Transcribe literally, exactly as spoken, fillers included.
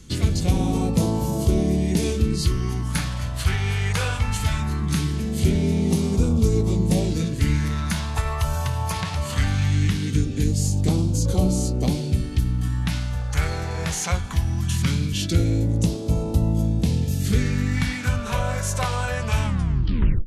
Deshalb gut versteckt.